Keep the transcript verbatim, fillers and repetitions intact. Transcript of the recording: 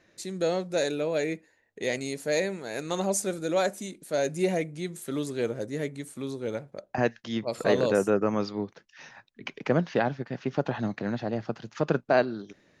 ماشيين بمبدأ اللي هو ايه، يعني فاهم ان انا هصرف دلوقتي فدي هتجيب فلوس غيرها، دي هتجيب فلوس غيرها ف... هتجيب، ايوه، ده فخلاص. ده ده مظبوط. ك- كمان في، عارف، كان في فتره احنا ما اتكلمناش عليها، فتره فتره بقى